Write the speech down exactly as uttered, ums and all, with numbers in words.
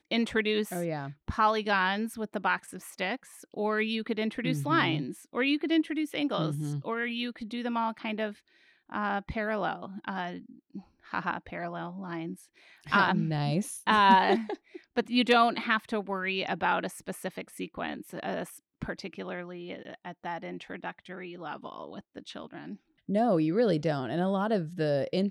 introduce oh, yeah. polygons with the box of sticks, or you could introduce mm-hmm. lines, or you could introduce angles, mm-hmm. or you could do them all kind of uh, parallel. Uh, haha, parallel lines. Um, nice. uh, but you don't have to worry about a specific sequence, uh, particularly at that introductory level with the children. No, you really don't. And a lot of the in-